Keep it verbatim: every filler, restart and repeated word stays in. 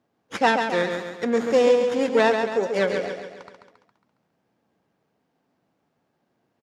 chapters in the same geographical area.